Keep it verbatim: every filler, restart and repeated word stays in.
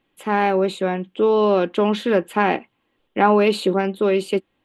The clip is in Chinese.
菜，我喜欢做中式的菜，然后我也喜欢做一些。